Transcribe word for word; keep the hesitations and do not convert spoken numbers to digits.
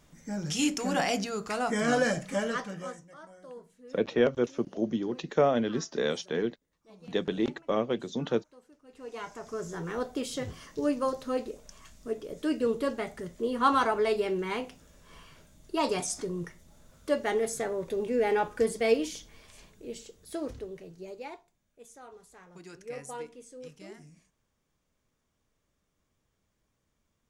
Kellett, Geht, kellett. Oder? Egy ők alapnak? Kellett, kellett, hogy Seither wird für Probiotika eine Liste erstellt, der belegbare Gesundheits... Hogy hogy álltak hozzá, mert ott is úgy volt, hogy, hogy tudjunk többet kötni, hamarabb legyen meg, jegyeztünk. Többen össze voltunk gyűjön napközben is, és szúrtunk egy jegyet, és szalmaszálat jobban kiszúrtunk. Igen.